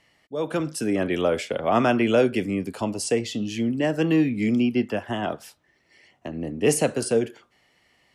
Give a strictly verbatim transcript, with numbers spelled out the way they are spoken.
Welcome to the Andy Lowe Show. I'm Andy Lowe, giving you the conversations you never knew you needed to have. And in this episode,